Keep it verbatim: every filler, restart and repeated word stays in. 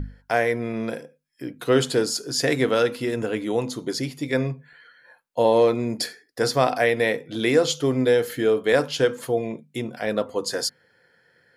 ein größtes Sägewerk hier in der Region zu besichtigen. Und das war eine Lehrstunde für Wertschöpfung in einer Prozess.